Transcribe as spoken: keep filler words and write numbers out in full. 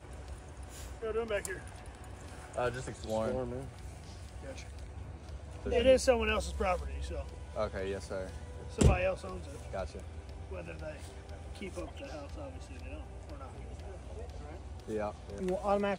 What are you doing back here? Uh, just exploring. Exploring, man. Gotcha. So it is someone else's property, so. Okay, yes, sir. Somebody else owns it. Gotcha. Whether they keep up the house, obviously they don't, or not. Right? Yeah. yeah. You will automatically